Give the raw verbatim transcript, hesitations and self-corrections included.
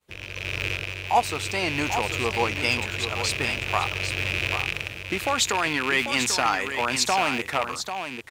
Also, stay in neutral to avoid dangers of a spinning prop. Before storing your rig inside or installing the cover,